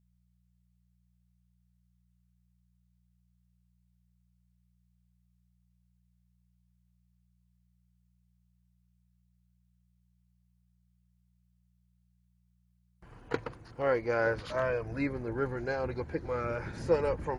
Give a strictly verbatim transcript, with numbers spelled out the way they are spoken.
Alright guys, I am leaving the river now to go pick my son up from